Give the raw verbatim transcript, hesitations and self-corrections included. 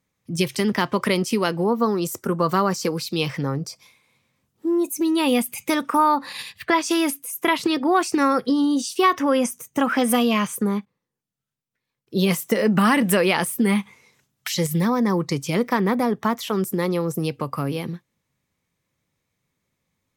Dziewczynka pokręciła głową i spróbowała się uśmiechnąć. Nic mi nie jest, tylko w klasie jest strasznie głośno i światło jest trochę za jasne. Jest bardzo jasne, przyznała nauczycielka, nadal patrząc na nią z niepokojem.